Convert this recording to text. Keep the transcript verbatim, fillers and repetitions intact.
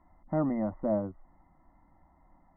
Hermia says,